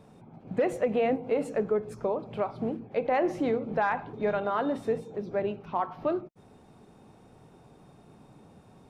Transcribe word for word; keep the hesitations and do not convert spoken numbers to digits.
This again is a good score, trust me. It tells you that your analysis is very thoughtful,